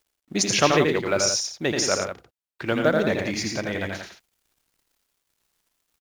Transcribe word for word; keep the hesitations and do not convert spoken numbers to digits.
Biztosan még jobb lesz, még szebb. Különben minek díszítenének?